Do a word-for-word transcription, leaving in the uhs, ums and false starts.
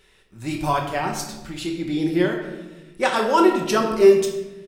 the podcast. Appreciate you being here. Yeah, I wanted to jump into